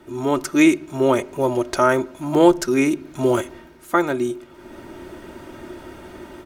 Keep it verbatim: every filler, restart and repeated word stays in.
Montrer moins. One more time. Montrer moins. Finally,